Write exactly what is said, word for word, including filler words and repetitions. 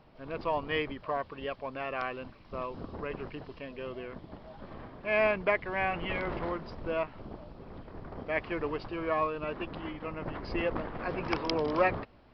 And that's all Navy property up on that island, so regular people can't go there. And back around here towards the, back here to Wisteria Island, I think you, you don't know if you can see it, but I think there's a little wreck